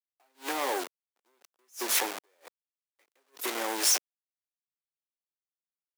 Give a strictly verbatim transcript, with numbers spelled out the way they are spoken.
No, this isn't everything else.